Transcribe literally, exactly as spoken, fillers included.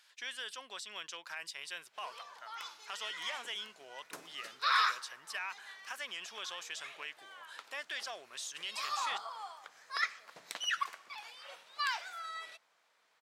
就是这中国新闻周刊前一阵子报道的。他说，一样在英国读研的这个陈家，他在年初的时候学成归国，但是对照我们十年前确。